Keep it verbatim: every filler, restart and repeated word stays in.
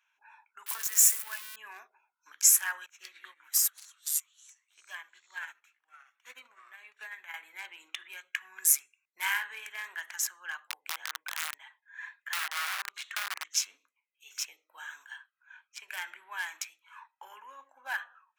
lukozesebwa nnyo mu kisaawe ky'ebyobusuubuzi. Kigambibwa nti teri munnayuganda alina bintu bya ttunzi n'abeera nga tasobola kwogera Luganda kaba mu kitundu ki eky'eggwanga. Kigambibwa nti olw'okuba